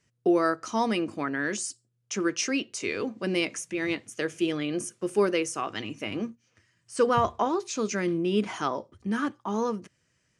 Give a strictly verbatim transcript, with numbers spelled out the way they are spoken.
or calming corners to retreat to when they experience their feelings before they solve anything. So while all children need help, not all of